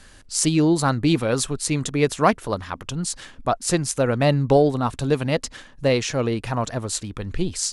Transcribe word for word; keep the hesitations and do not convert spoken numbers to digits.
Seals and beavers would seem to be its rightful inhabitants, but since there are men bold enough to live in it, they surely cannot ever sleep in peace.